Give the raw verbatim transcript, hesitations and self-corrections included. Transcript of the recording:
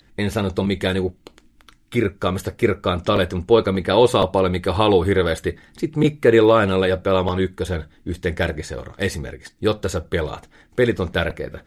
En sano, että on mikään niinku kirkkaammista kirkkaan talentti, mutta poika, mikä osaa paljon, mikä haluaa hirveästi, sitten Mikkelin lainalle ja pelaamaan ykkösen yhteen kärkiseuraan esimerkiksi, jotta sä pelaat. Pelit on tärkeitä.